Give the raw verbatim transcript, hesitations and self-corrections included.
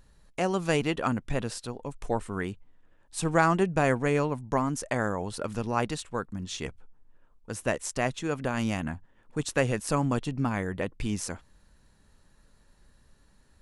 Elevated on a pedestal of porphyry, surrounded by a rail of bronze arrows of the lightest workmanship, was that statue of Diana which they had so much admired at Pisa.